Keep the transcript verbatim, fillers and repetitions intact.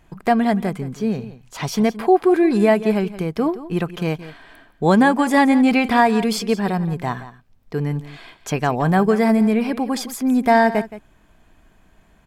덕담을 한다든지 자신의 포부를 이야기할 때도 이렇게 원하고자 하는 일을 다 이루시기 바랍니다. 또는 제가 원하고자 하는 일을 해보고 싶습니다.